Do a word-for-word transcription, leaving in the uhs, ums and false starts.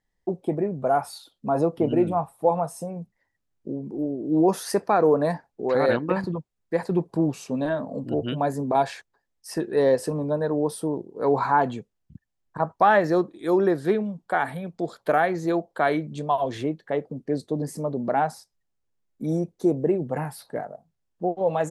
Eu quebrei o braço, mas eu quebrei de Hum, uma forma assim, o, o, o osso separou, né? O- É, caramba. perto do, perto do pulso, né? Um pouco Uhum. mais embaixo. Se, é, se eu não me engano, era o osso, é o rádio. Rapaz, eu, eu levei um carrinho por trás e eu caí de mau jeito, caí com o peso todo em cima do braço e quebrei o braço, cara. Pô, mas